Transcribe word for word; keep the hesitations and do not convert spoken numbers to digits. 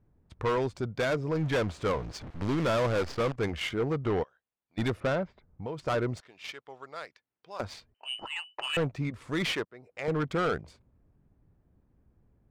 Pearls to dazzling gemstones, Blue Nile has something she'll adore. Need it fast? Most items can ship overnight. Plus, guaranteed free shipping and returns.